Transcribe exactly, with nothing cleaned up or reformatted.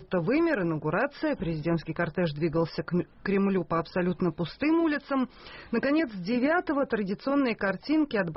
Вымер, инаугурация, президентский кортеж двигался к Кремлю по абсолютно пустым улицам. Наконец, девятого традиционные картинки от